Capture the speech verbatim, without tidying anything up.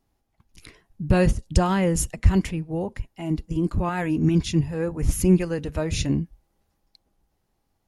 Both Dyer's A Country Walk and The Inquiry mention her with singular devotion.